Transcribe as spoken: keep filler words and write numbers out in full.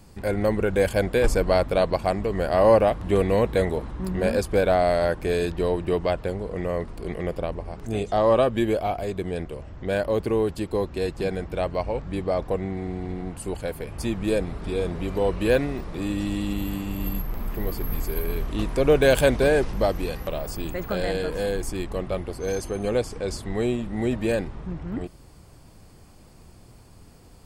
El nombre de gente se va trabajando, me ahora yo no tengo. Uh-huh. Me espera que yo yo va tengo no no trabaja. Y ahora vive a aislamiento. Me otro chico que tiene trabajo vive con su jefe. Sí, bien, bien, vivo bien y ¿cómo se dice? Y todo de gente va bien. Ahora sí. ¿Estáis contentos? Eh, eh, sí, contentos. Eh, españoles es muy muy bien. Uh-huh. Muy